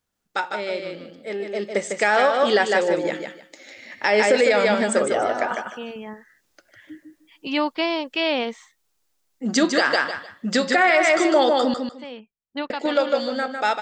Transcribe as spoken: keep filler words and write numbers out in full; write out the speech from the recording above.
eh, el, el pescado y la cebolla. A eso, a eso le llamamos encebollado acá. Okay, ya. ¿Y yuca qué es? Yuca. Yuca, yuca es, es como, como, como, sí. yuca, como, como una papa,